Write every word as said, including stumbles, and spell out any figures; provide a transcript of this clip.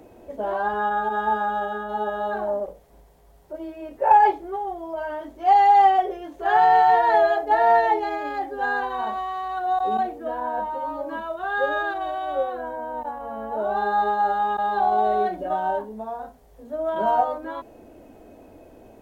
Прикоснулась лиса до леса, ой, затонула, ой, зазма, звал на